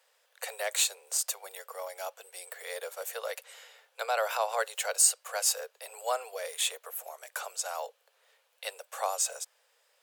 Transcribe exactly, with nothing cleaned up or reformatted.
connections to when you're growing up and being creative. I feel like no matter how hard you try to suppress it, in one way, shape, or form, it comes out in the process.